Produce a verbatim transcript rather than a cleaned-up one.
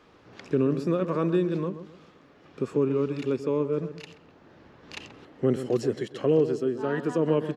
Genau, wir müssen einfach anlehnen, genau, bevor die Leute hier gleich sauer werden. Meine Frau sieht natürlich toll aus, jetzt sage ich das auch mal.